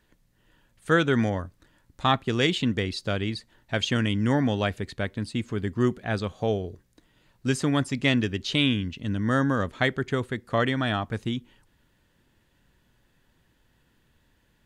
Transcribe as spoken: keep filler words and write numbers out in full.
Furthermore, population-based studies have shown a normal life expectancy for the group as a whole. Listen once again to the change in the murmur of hypertrophic cardiomyopathy